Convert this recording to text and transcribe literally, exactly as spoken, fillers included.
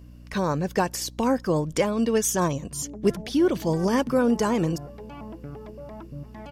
Com have got sparkle down to a science with beautiful lab-grown diamonds